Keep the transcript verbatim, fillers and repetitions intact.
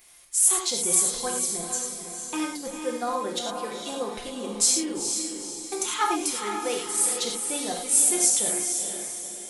Such a disappointment, and with the knowledge of your ill opinion too, and having to relate such a thing of sister.